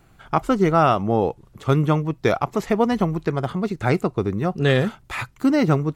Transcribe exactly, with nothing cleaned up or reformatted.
앞서 제가 뭐 전 정부 때, 앞서 세 번의 정부 때마다 한 번씩 다 있었거든요. 네. 박근혜 정부